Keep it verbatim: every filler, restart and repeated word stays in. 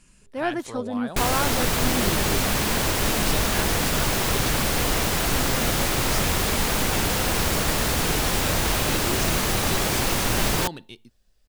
There are the children who fall out of their community.